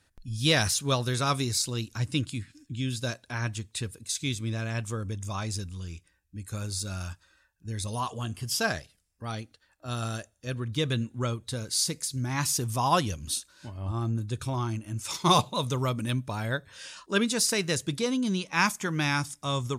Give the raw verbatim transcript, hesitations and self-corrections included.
Yes. Well, there's obviously, I think you use that adjective, excuse me, that adverb advisedly, because uh, there's a lot one could say, right? Uh, Edward Gibbon wrote uh, six massive volumes wow. on the decline and fall of the Roman Empire. Let me just say this. Beginning in the aftermath of the